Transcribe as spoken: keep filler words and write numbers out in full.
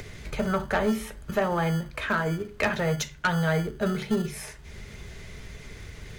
Cefnogaeth, felen, cau, garej, angau, ymhlith.